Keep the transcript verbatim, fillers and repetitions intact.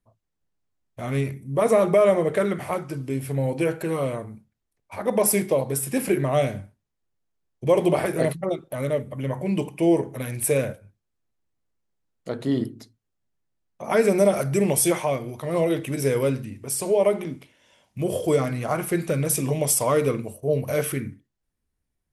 يعني بزعل بقى لما بكلم حد ب- في مواضيع كده يعني، حاجات بسيطة بس تفرق معاه. وبرضه بحس انا أكيد. فعلا يعني، انا قبل ما اكون دكتور انا انسان. أكيد. عايز ان انا اديله نصيحة، وكمان هو راجل كبير زي والدي، بس هو راجل مخه يعني، عارف انت الناس اللي هم الصعايدة اللي مخهم قافل.